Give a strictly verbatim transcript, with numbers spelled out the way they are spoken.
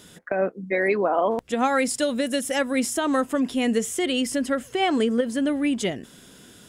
very well. Johari still visits every summer from Kansas City since her family lives in the region.